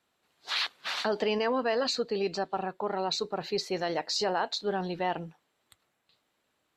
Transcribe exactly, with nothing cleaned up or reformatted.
El trineu a vela s'utilitza per recórrer la superfície de llacs gelats durant l'hivern.